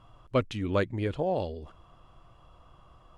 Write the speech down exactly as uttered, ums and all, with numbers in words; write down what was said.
But do you like me at all?